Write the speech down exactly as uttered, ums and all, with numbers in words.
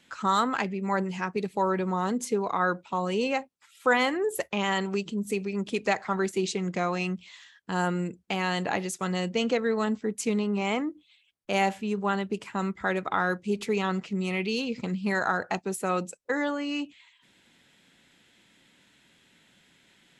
com, I'd be more than happy to forward them on to our poly friends, and we can see if we can keep that conversation going. Um, and I just want to thank everyone for tuning in. If you want to become part of our Patreon community, you can hear our episodes early.